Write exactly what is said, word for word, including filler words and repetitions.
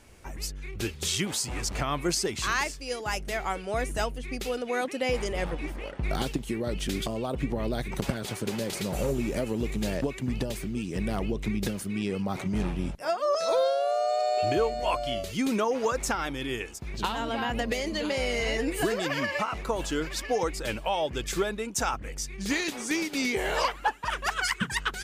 The juiciest conversations. I feel like there are more selfish people in the world today than ever before. I think you're right, Juice. A lot of people are lacking compassion for the next and are only ever looking at what can be done for me and not what can be done for me in my community. Oh. Milwaukee, you know what time it is. All about the Benjamins. Bringing you pop culture, sports, and all the trending topics.